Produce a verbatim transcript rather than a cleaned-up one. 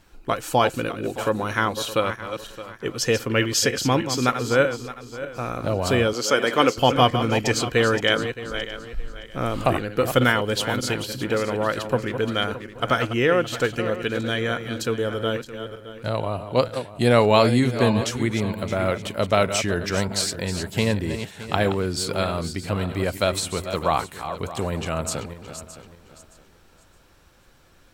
like five minute walk from my house for, it was here for maybe six months and that was it. Um, oh, wow. So yeah, as I say, they kind of pop up and then they disappear again. Um, but, you know, but for now, this one seems to be doing alright. It's probably been there about a year. I just don't think I've been in there yet until the other day. Oh wow! Well, you know, while you've been tweeting about about your drinks and your candy, I was um, becoming B F Fs with The Rock, with Dwayne Johnson.